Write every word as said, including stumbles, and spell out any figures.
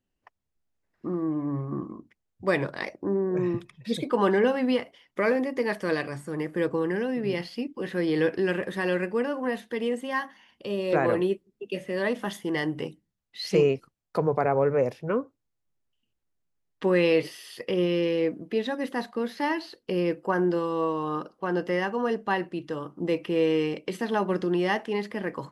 Mm, bueno, ay, mm, es que como no lo vivía, probablemente tengas toda la razón, ¿eh? Pero como no lo vivía Ujú. así, pues oye, lo, lo re- o sea, lo recuerdo como una experiencia eh, Claro, bonita, enriquecedora y fascinante. Sí. sí, como para volver, ¿no? Pues eh, pienso que estas cosas, eh, cuando, cuando te da como el pálpito de que esta es la oportunidad, tienes que recoger.